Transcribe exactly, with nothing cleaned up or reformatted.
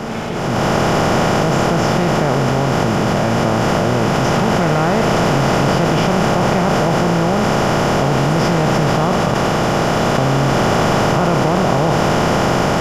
Das, das fehlt bei Union, finde ich einfach. Also, das tut mir leid. Ich hätte schon Bock gehabt auf Union, aber die müssen jetzt den Start. Ähm, Paderborn auch.